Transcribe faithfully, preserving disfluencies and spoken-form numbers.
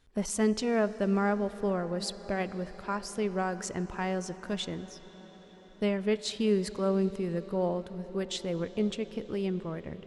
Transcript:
The center of the marble floor was spread with costly rugs and piles of cushions, their rich hues glowing through the gold with which they were intricately embroidered.